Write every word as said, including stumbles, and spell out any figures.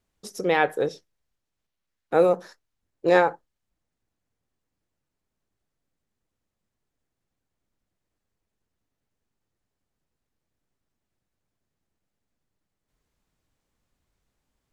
wusste mehr als ich. Also, ja,